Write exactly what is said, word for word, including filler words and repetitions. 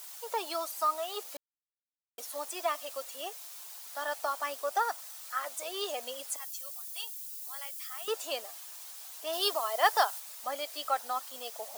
नि त यो सँगै सोचिराखेको थिएँ, तर तपाईको त आजै हेर्ने इच्छा थियो भन्ने मलाई थाहै थिएन। त्यही भएर त मैले टिकट नकिनेको हो।